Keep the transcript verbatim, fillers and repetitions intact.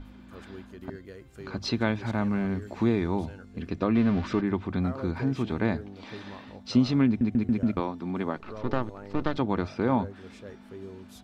같이 갈 사람을 구해요. 이렇게 떨리는 목소리로 부르는 그 한 소절에 진심을 느끼며 눈물이 왈칵 쏟아, 쏟아져 버렸어요.